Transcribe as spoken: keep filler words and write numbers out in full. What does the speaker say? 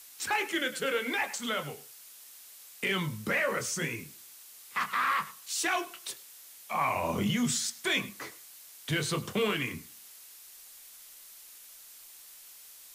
Taking it to the next level. Embarrassing. Ha ha! Choked. Oh, you stink. Disappointing.